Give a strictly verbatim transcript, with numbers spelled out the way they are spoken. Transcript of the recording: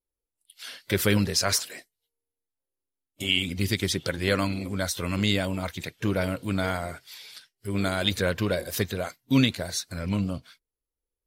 que fue un desastre. Y dice que se perdieron una astronomía, una arquitectura, una, una literatura, etcétera, únicas en el mundo